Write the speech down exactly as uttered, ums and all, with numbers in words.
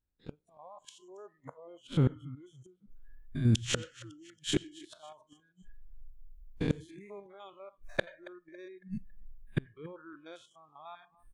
offshore because of this and treasury city Southland. As the eagle mounted up at her baby and built her nest on high,